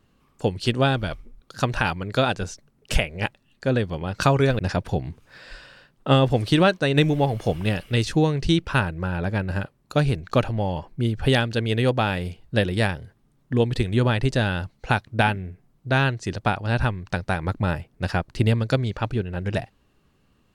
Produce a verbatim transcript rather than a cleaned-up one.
ผมคิดว่าแบบคำถามมันก็อาจจะแข็งอ่ะก็เลยแบบว่าเข้าเรื่องเลยนะครับผมเออผมคิดว่าในในมุมมองของผมเนี่ยในช่วงที่ผ่านมาแล้วกันนะฮะก็เห็นกทม.มีพยายามจะมีนโยบายหลายๆอย่างรวมไปถึงนโยบายที่จะผลักดันด้านศิลปะวัฒนธรรมต่างๆมากมายนะครับทีนี้มันก็มีภาพยนตร์ในนั้นด้วยแหละ